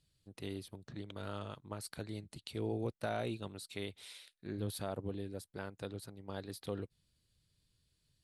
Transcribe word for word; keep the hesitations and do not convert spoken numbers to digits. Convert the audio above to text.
Es un clima más caliente que Bogotá, digamos que los árboles, las plantas, los animales, todo lo